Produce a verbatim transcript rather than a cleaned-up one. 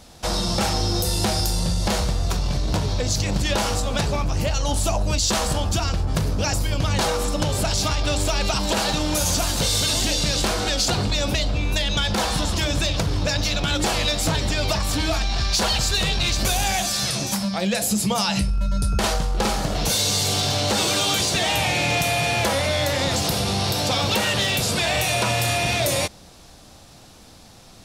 Ich geb dir Angst, nur merk einfach her, los, saug mich aus und dann reiß mir mein Herz, du musst das Schwein, das einfach, weil du es kannst. Bitte tritt mir, schlag mir, schlag mir mitten in mein bosses Gesicht, denn jede meiner Tränen zeigt dir, was für ein Scheißling ich bin. Ein letztes Mal. Du durchstehst, verbrenne ich mich.